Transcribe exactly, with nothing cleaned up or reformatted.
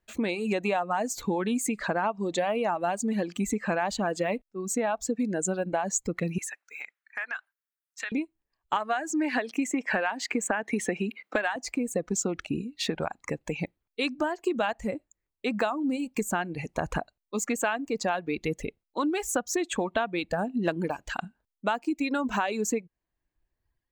में यदि आवाज़ थोड़ी सी खराब हो जाए या आवाज़ में हल्की सी खराश आ जाए तो उसे आप सभी नज़रअंदाज तो कर ही सकते हैं, है ना। चलिए आवाज़ में हल्की सी खराश के साथ ही सही पर आज के इस एपिसोड की शुरुआत करते हैं। एक बार की बात है, एक गांव में एक किसान रहता था। उस किसान के चार बेटे थे। उनमें सबसे छोटा बेटा लंगड़ा था। बाकी तीनों भाई उसे